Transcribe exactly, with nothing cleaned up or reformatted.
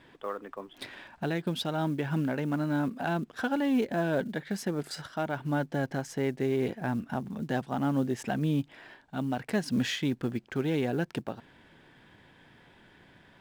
تورن کوم علیکم سلام بیا هم نړۍ مننه خغلی ډاکټر صاحب افتخار احمد تاسو د د افغانانو د اسلامي مرکز مشري په وکټوريا ایالت کې په